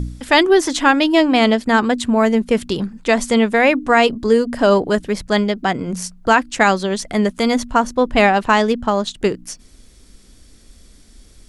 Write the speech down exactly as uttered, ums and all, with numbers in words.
The friend was a charming young man of not much more than fifty, dressed in a very bright blue coat with resplendent buttons, black trousers, and the thinnest possible pair of highly polished boots.